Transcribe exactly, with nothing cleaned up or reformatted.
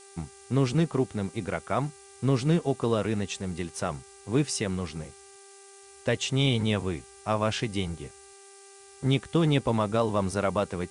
Нужны крупным игрокам, нужны околорыночным дельцам, вы всем нужны. Точнее, не вы, а ваши деньги. Никто не помогал вам зарабатывать